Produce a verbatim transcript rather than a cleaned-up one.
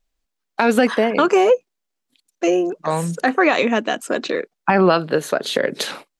I was like, thanks. Okay. Thanks. Um, I forgot you had that sweatshirt. I love this sweatshirt.